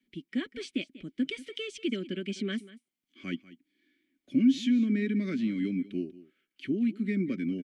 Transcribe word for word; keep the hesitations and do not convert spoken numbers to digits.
ピックアップしてポッドキャスト形式でお届けします。はい。今週のメールマガジンを読むと、教育現場での